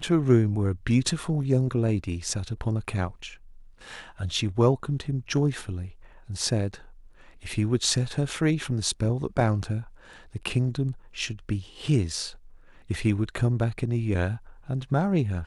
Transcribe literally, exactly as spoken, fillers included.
to a room where a beautiful young lady sat upon a couch, and she welcomed him joyfully and said, if he would set her free from the spell that bound her, the kingdom should be his, if he would come back in a year and marry her.